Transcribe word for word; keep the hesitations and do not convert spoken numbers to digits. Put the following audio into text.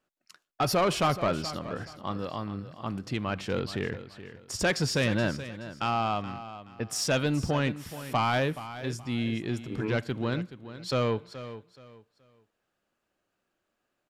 Uh, so I was shocked by this number on the on on the team I chose here. It's Texas A and M. Um, it's seven point five is the is the projected win. So